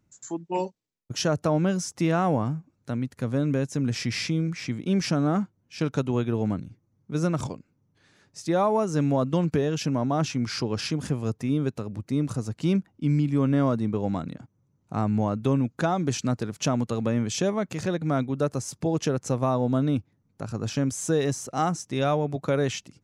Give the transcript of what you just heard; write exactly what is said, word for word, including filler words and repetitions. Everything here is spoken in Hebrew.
פוטבול. כשאתה אומר סטיאאווה, אתה מתכוון בעצם ל-שישים שבעים שנה של כדורגל רומני. וזה נכון. סטיאאווה זה מועדון פאר של ממש עם שורשים חברתיים ותרבותיים חזקים עם מיליוני אוהדים ברומניה. המועדון הוקם בשנת אלף תשע מאות ארבעים ושבע כחלק מאגודת הספורט של הצבא הרומני, תחת השם סי אס איי סטיאאווה בוקרשטי.